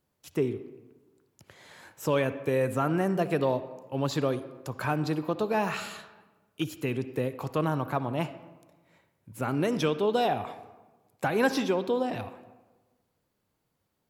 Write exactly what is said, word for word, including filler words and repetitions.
来ている。そうやって残念だけど面白いと感じることが生きているってことなのかもね。残念上等だよ。台無し上等だよ。